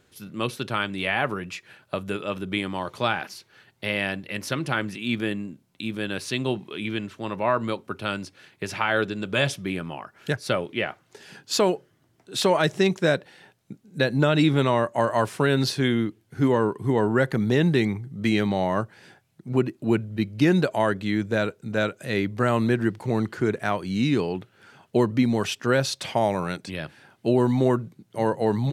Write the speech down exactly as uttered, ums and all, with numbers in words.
most of the time the average of the of the B M R class, and and sometimes even even a single even one of our milk per tons is higher than the best B M R. Yeah. So yeah. So so I think that that not even our, our, our friends who who are who are recommending B M R would would begin to argue that that a brown midrib corn could out yield or be more stress tolerant. Yeah. Or more, or or